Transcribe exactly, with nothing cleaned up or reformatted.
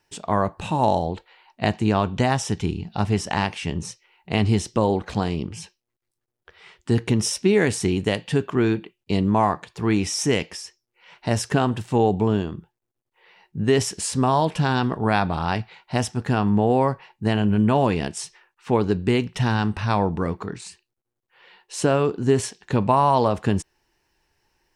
are appalled at the audacity of his actions and his bold claims. The conspiracy that took root in Mark three six has come to full bloom. This small-time rabbi has become more than an annoyance for the big-time power brokers. So this cabal of cons-